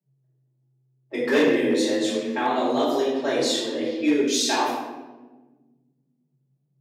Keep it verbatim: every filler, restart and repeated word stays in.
The good news is we found a lovely place with a huge south